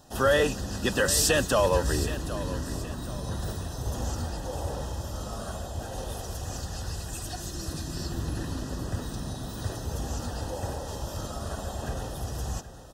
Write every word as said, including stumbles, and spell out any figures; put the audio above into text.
Pray, get their scent all over you.